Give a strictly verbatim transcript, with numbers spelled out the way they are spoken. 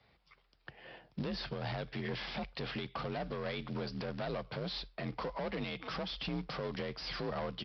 This will help you effectively collaborate with developers and coordinate cross-team projects throughout